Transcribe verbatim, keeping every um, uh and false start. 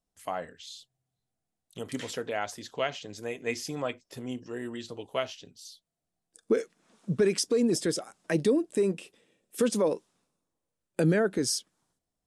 fires? You know, people start to ask these questions, and they, they seem like, to me, very reasonable questions. But, but explain this to us. I don't think, first of all, America's